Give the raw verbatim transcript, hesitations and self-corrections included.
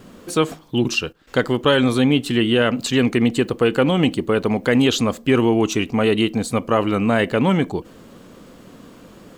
лучше. Как вы правильно заметили, я член комитета по экономике, поэтому, конечно, в первую очередь моя деятельность направлена на экономику.